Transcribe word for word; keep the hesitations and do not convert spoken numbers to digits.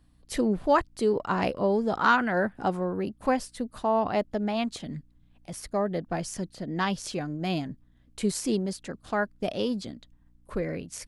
To what do I owe the honor of a request to call at the mansion, escorted by such a nice young man, to see Mister Clark the agent?" queried